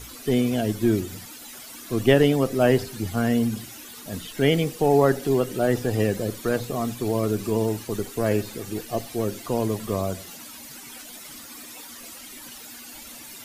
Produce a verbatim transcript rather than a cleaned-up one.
thing I do, forgetting what lies behind and straining forward to what lies ahead, I press on toward the goal for the prize of the upward call of God